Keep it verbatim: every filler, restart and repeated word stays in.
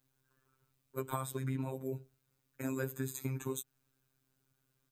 but possibly be mobile and lift this team to a